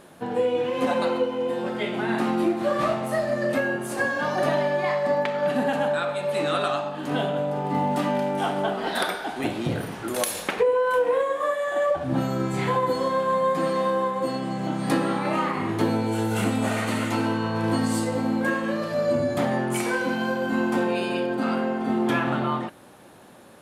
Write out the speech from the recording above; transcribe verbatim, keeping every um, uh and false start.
เก่งมากเอากินสีแล้วเหรอวิ่งอ่ะล่วง